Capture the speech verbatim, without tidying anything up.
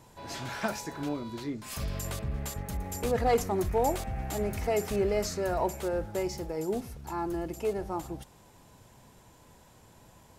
Dat is hartstikke mooi om te zien. Ik ben Greet van der Pol en ik geef hier les op P C B Hoef aan de kinderen van groep